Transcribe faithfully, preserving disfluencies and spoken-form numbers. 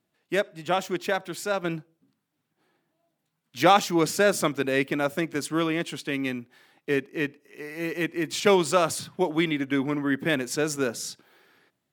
Yep, Joshua chapter seven. Joshua says something to Achan I think that's really interesting, and it, it, it, it shows us what we need to do when we repent. It says this.